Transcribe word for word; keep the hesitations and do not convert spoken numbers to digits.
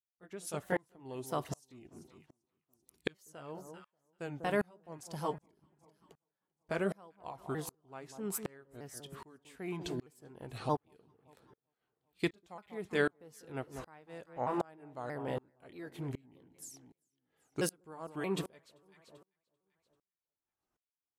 or just suffering from low self-esteem? If so, then BetterHelp wants to help you. BetterHelp offers licensed therapists who are trained to listen and help you. You get to talk to your therapist in a private, online environment at your convenience. There's a broad range of expertise.